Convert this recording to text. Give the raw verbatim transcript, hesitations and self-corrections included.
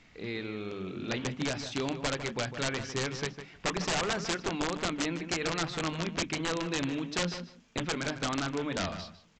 el, la investigación para que pueda esclarecerse, porque se habla en cierto modo también de que era una zona muy pequeña donde muchas enfermeras estaban aglomeradas.